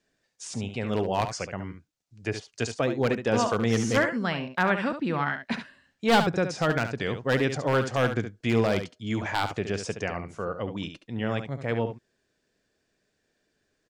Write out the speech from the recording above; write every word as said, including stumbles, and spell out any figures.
sneak in little walks like I'm, dis- despite what it does well, for me. And certainly. Make, I would hope you aren't. Yeah, but that's hard not to do, right? It's Or it's hard to be like, you have to just sit down for a week. And you're like, okay, well,